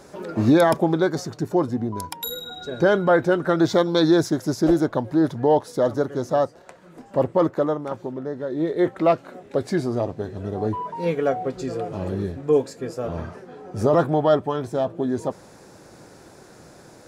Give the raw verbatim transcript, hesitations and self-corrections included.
ये आपको मिलेगा सिक्सटी फोर जी बी में, टेन बाई टेन कंडीशन में। ये sixty series complete box charger के साथ पर्पल कलर में आपको मिलेगा। ये एक लाख पच्चीस हज़ार रुपये का मेरे भाई, एक लाख पच्चीस हज़ार ये बॉक्स के साथ। ज़रक मोबाइल पॉइंट से आपको ये सब